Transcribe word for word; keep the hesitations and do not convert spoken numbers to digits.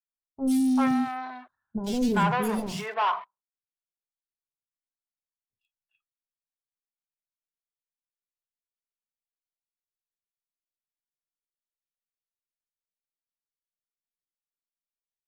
嗯，拿到永居吧。